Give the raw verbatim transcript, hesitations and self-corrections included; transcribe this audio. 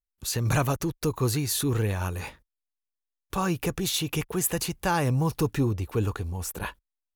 Sembrava tutto così surreale. Poi capisci che questa città è molto più di quello che mostra.